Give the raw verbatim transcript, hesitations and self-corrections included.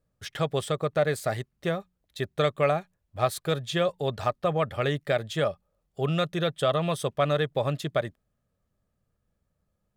ପୃଷ୍ଠପୋଷକତାରେ ସାହିତ୍ୟ, ଚିତ୍ରକଳା, ଭାସ୍କର୍ଯ୍ୟ ଓ ଧାତବ ଢଳେଇ କାର୍ଯ୍ୟ ଉନ୍ନତିର ଚରମ ସୋପାନରେ ପହଞ୍ଚି ପାରି ।